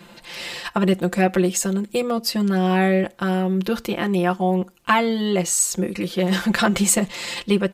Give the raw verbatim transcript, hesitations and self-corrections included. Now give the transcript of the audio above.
Aber nicht nur körperlich, sondern emotional, ähm, durch die Ernährung, alles Mögliche kann diese Leber